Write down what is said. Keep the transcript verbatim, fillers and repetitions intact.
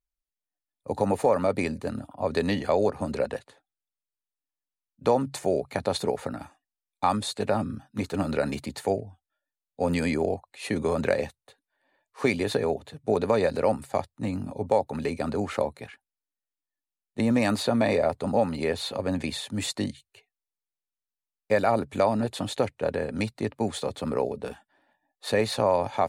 och kom att forma bilden av det nya århundradet. De två katastroferna, Amsterdam nittonhundranittiotvå och New York tjugohundraett, skiljer sig åt både vad gäller omfattning och bakomliggande orsaker. Det gemensamma är att de omges av en viss mystik. El Al-planet som störtade mitt i ett bostadsområde sägs ha haft